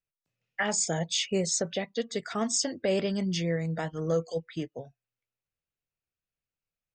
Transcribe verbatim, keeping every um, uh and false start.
As such, he is subjected to constant baiting and jeering by the local people.